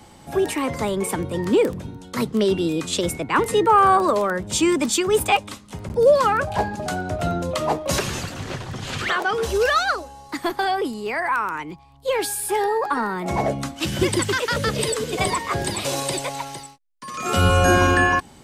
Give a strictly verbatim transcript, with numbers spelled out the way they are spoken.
We try playing something new, like maybe chase the bouncy ball or chew the chewy stick. Or... how about Euro? Oh, you're on. You're so on.